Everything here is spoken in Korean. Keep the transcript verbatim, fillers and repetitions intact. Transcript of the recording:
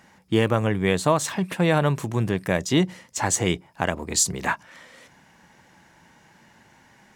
예방을 위해서 살펴야 하는 부분들까지 자세히 알아보겠습니다.